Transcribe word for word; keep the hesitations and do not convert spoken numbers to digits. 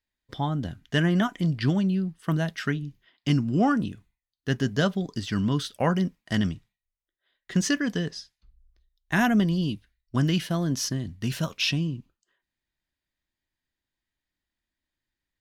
upon them. Did I not enjoin you from that tree and warn you that the devil is your most ardent enemy? Consider this. Adam and Eve, when they fell in sin, they felt shame.